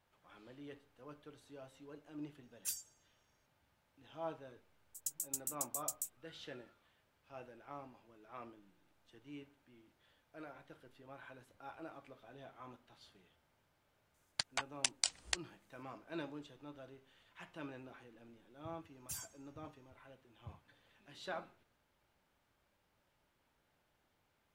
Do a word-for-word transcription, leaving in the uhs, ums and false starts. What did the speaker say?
وعملية التوتر السياسي والأمني في البلد. لهذا النظام دشن هذا العام هو العام الجديد ب أنا أعتقد في مرحلة أنا أطلق عليها عام التصفية. النظام انهك تماما، أنا بوجهة نظري حتى من الناحية الأمنية الآن في مرحلة النظام في مرحلة انهاك. الشعب